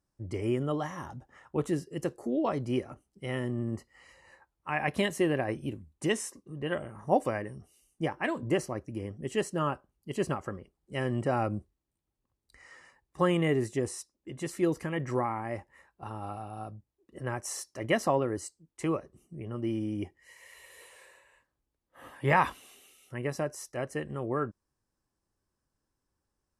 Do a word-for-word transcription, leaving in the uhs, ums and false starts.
day in the lab, which is, it's a cool idea. And I, I can't say that I, you know, dis, did I, hopefully I didn't. Yeah, I don't dislike the game. It's just not, it's just not for me. And um, playing it is just, it just feels kind of dry. Uh, and that's, I guess, all there is to it. You know, the, yeah, I guess that's, that's it in a word.